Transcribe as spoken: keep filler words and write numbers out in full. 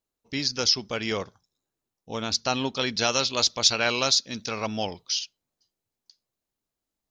pis de superior, on estan localitzades les passarel·les entre remolcs.